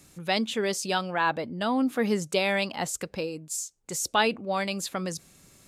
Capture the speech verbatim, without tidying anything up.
adventurous young rabbit known for his daring escapades, despite warnings from his